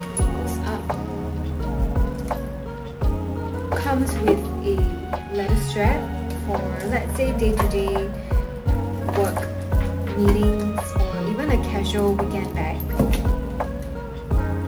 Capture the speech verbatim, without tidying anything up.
uh, comes with a leather strap for, let's say, day-to-day work meetings or even a casual weekend bag.